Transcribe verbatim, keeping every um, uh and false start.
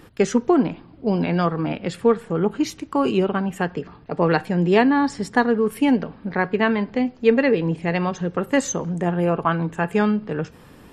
que supone un enorme esfuerzo logístico y organizativo. La población diana se está reduciendo rápidamente y en breve iniciaremos el proceso de reorganización de los